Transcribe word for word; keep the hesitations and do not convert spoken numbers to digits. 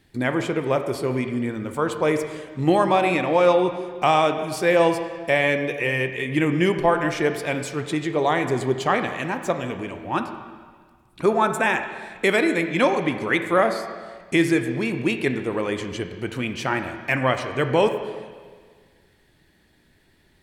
Never should have left the Soviet Union in the first place. More money and oil uh, sales and, uh, you know, new partnerships and strategic alliances with China. And that's something that we don't want. Who wants that? If anything, you know what would be great for us? Is if we weakened the relationship between China and Russia. They're both